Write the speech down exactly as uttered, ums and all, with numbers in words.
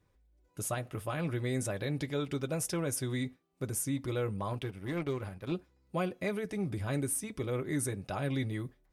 The side profile remains identical to the Duster S U V with a C-pillar mounted rear door handle, while everything behind the C-pillar is entirely new